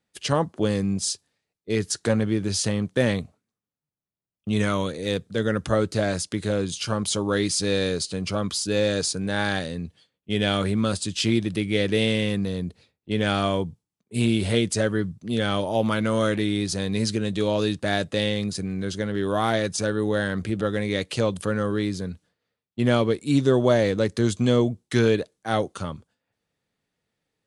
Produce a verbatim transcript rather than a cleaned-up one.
if Trump wins, it's going to be the same thing. You know, if they're going to protest because Trump's a racist and Trump's this and that, and, you know, he must have cheated to get in, and, you know, he hates every, you know, all minorities, and he's going to do all these bad things, and there's going to be riots everywhere, and people are going to get killed for no reason, you know, but either way, like, there's no good outcome.